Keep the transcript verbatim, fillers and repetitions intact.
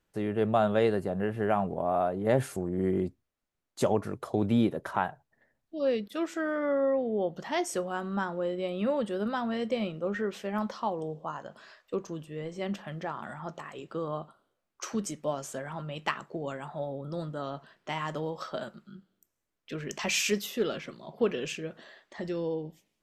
至于这漫威的，简直是让我也属于脚趾抠地的看。对，就是我不太喜欢漫威的电影，因为我觉得漫威的电影都是非常套路化的，就主角先成长，然后打一个初级 boss，然后没打过，然后弄得大家都很，就是他失去了什么，或者是他就